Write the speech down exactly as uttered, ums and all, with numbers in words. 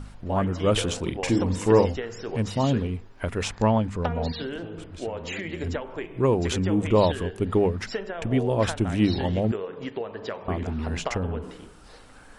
wandered restlessly to and fro, and finally, after sprawling for a moment, rose and moved off up the gorge to be lost to view a moment on the nearest turn.